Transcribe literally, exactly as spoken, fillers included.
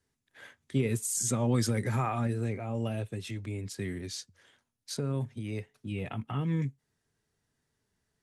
Yeah, it's, it's always like, ha, it's like I'll laugh at you being serious. So yeah, yeah, I'm I'm